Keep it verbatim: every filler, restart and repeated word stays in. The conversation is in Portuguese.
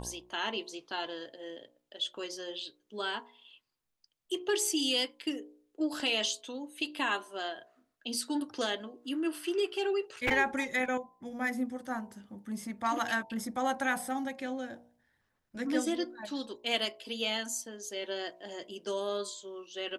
visitar e visitar uh, as coisas de lá, e parecia que o resto ficava em segundo plano e o meu filho é que era o importante. Era, a pri- era o, o mais importante, o principal, a principal atração daquele, Mas daqueles era lugares. tudo, era crianças, era uh, idosos, era